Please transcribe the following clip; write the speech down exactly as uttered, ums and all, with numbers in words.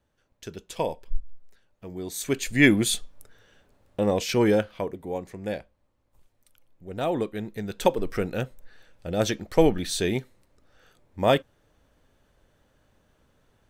to the top, and we'll switch views, and I'll show you how to go on from there. We're now looking in the top of the printer, and as you can probably see, my